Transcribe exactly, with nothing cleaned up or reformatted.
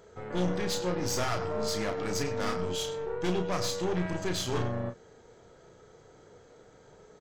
contextualizados e apresentados pelo pastor e professor